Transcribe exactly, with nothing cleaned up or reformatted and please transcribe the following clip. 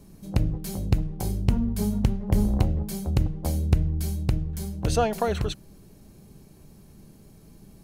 The selling price was